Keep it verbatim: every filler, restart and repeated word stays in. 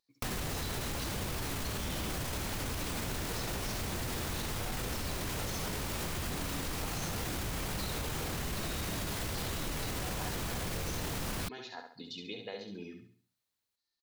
Mais rápido de verdade mesmo.